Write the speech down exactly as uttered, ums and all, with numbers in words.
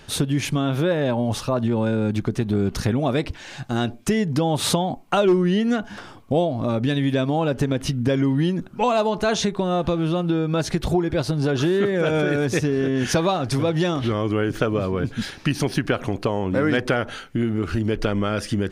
Ceux du chemin vert, on sera du, euh, du côté de Trélon avec un thé dansant Halloween. Bon, euh, bien évidemment, la thématique d'Halloween. Bon, l'avantage, c'est qu'on n'a pas besoin de masquer trop les personnes âgées. Euh, c'est, ça va, tout va bien. Non, ouais, ça va, ouais. Puis ils sont super contents. Ils, ah oui. mettent un, ils mettent un masque, ils mettent